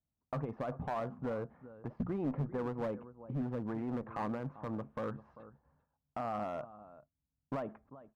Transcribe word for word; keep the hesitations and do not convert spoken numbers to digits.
Okay, so I paused the, the screen because there was like, he was like reading the comments from the first, uh, like, like